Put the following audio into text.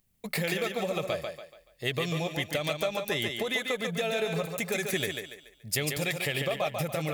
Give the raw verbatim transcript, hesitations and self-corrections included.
ମୁଁ ଖେଳିବାକୁ ଭଲ ପାଏ ଏବଂ ମୋ ପିତାମାତା ମୋତେ ଏପରି ଏକ ବିଦ୍ୟାଳୟରେ ଭର୍ତ୍ତି କରିଥିଲେ ଯେଉଁଠାରେ ଖେଳିବା ବାଧ୍ୟତାମୂଳକ।